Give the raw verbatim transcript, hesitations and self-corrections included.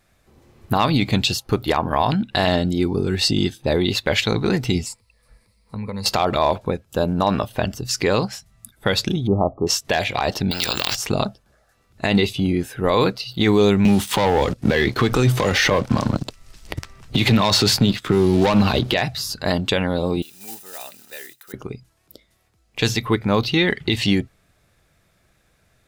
Now you can just put the armor on and you will receive very special abilities. I'm gonna start off with the non-offensive skills. Firstly, you have this stash item in your last slot, and if you throw it, you will move forward very quickly for a short moment. You can also sneak through one-high gaps and generally move around very quickly. Just a quick note here, if you